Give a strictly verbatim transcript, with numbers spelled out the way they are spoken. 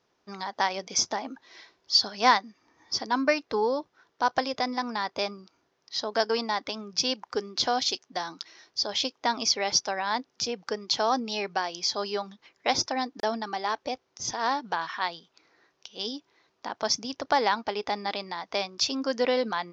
nga tayo this time. So, yan. Sa number two, papalitan lang natin. So, gagawin natin Jib Guncho Sikdang. So, Sikdang is restaurant, Jib Guncho, nearby. So, yung restaurant daw na malapit sa bahay. Okay? Tapos, dito pa lang, palitan na rin natin. Chingudurulman,